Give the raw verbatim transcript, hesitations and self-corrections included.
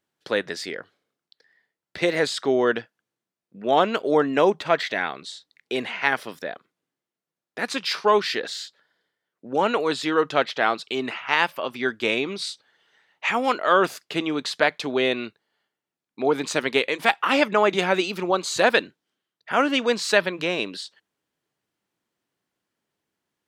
played this year. Pitt has scored one or no touchdowns in half of them. That's atrocious. One or zero touchdowns in half of your games? How on earth can you expect to win more than seven games? In fact, I have no idea how they even won seven. How do they win seven games?